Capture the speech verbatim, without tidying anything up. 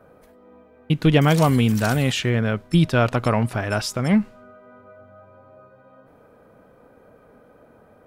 Itt ugye megvan minden, és én Petert akarom fejleszteni.